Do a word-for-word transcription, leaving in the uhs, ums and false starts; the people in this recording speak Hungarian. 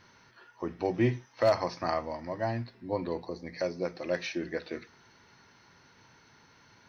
hogy Bobby, felhasználva a magányt, gondolkozni kezdett a legsürgetőbb